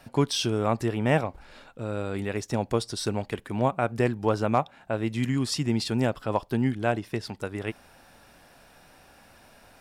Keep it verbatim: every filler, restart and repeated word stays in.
coach euh, intérimaire. Euh, il est resté en poste seulement quelques mois. Abdel Bouazama avait dû lui aussi démissionner après avoir tenu, là les faits sont avérés,